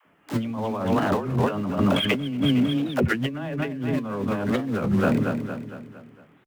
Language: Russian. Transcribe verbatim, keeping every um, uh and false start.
Немаловажная роль в данном отношении отведена этой международной организацией.